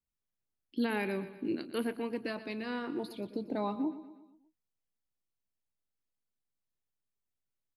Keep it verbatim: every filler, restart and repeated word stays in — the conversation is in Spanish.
Claro, no, o sea, como que te da pena mostrar tu trabajo.